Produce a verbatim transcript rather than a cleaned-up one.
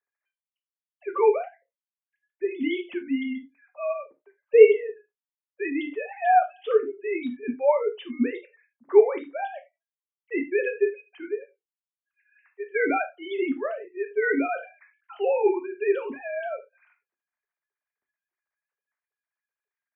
to go back. They need to be uh, fed. They need to have certain things in order to make going back a benefit to them. If they're not eating right, if they're not clothed, if they don't have